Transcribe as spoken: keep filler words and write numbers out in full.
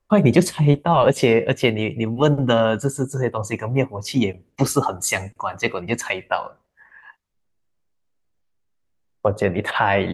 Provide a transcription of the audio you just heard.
哇，你就猜到，而且而且你你问的就是这些东西跟灭火器也不是很相关，结果你就猜到了。我觉得你太